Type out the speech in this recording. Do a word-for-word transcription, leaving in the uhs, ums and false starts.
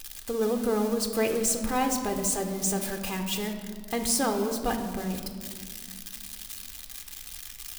The little girl was greatly surprised by the suddenness of her capture, and so was Button-Bright.